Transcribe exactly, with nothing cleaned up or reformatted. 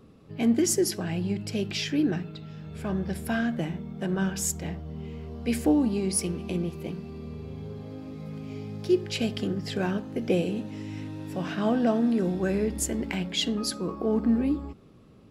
And this is why you take Srimad from the Father, the Master, before using anything. Keep checking throughout the day for how long your words and actions were ordinary